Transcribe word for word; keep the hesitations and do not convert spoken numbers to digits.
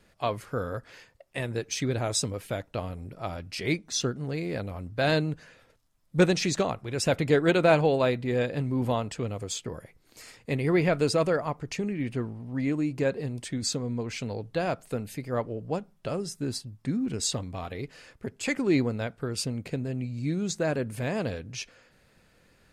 of her, and that she would have some effect on uh, Jake, certainly, and on Ben. But then she's gone. We just have to get rid of that whole idea and move on to another story. And here we have this other opportunity to really get into some emotional depth and figure out, well, what does this do to somebody, particularly when that person can then use that advantage